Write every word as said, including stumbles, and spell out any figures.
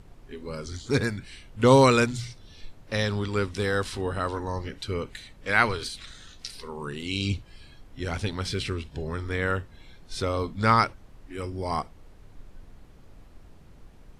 it was, in New Orleans, and we lived there for however long it took. And I was three. Yeah, I think my sister was born there, so not a lot